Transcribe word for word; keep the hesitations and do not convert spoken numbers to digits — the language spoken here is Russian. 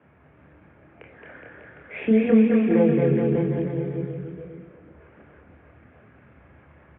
Фильм